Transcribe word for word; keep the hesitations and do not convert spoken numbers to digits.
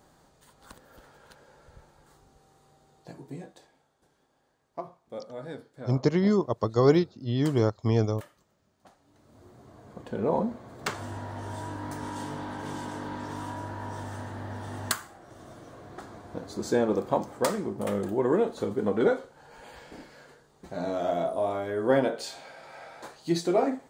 That would be it. Oh, but I have power. Интервью, а поговорить Юлия Ахмедова. I'll turn it on. That's the sound of the pump running with no water in it, so I better not do that. Uh, I ran it yesterday